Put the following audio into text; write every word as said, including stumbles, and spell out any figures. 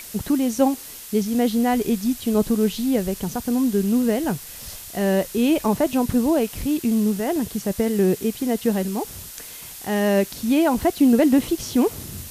Donc tous les ans, les Imaginales éditent une anthologie avec un certain nombre de nouvelles. Euh, et en fait, Jean Pruvot a écrit une nouvelle qui s'appelle euh, « Et puis naturellement », euh, qui est en fait une nouvelle de fiction,